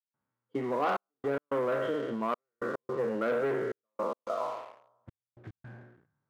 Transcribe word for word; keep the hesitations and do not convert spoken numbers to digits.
He lost the general election to moderate Republican Leverett Salazar.